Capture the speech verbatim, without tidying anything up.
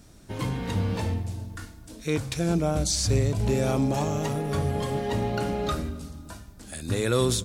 Eterna sede amada, anhelos